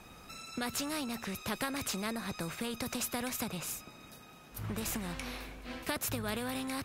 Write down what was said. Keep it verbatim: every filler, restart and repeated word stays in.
間違いなく高町菜の葉とフェイト・テスタロッサです。ですがかつて我々が会っ